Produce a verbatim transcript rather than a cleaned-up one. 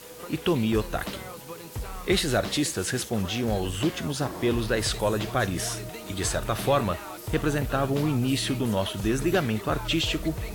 Hitomi Otaki. Estes artistas respondiam aos últimos apelos da escola de Paris e, de certa forma, representavam o início do nosso desligamento artístico